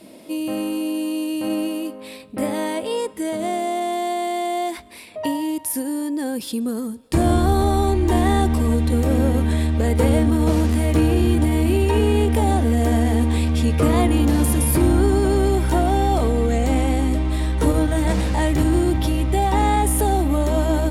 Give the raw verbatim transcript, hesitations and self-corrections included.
抱いていつの日もどんな言葉でも足りないから光の差す方へほら歩き出そう